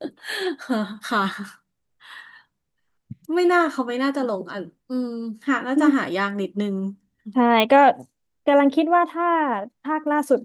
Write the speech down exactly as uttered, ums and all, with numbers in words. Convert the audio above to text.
ค่ะค่ะไม่น่าเขาไม่น่าจะลงอันอืมหาน่าจะหายากนิดนึงใช่ก็กำลังคิดว่าถ้าภาคล่าสุด